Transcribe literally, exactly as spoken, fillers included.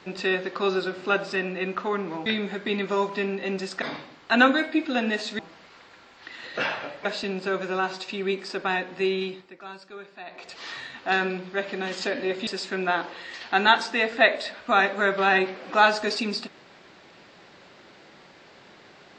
into the causes of floods in, in Cornwall have been involved in, in discussion. A number of people in this room discussions over the last few weeks about the, the Glasgow effect. Um, recognise certainly a few cases from that, and that's the effect by, whereby Glasgow seems to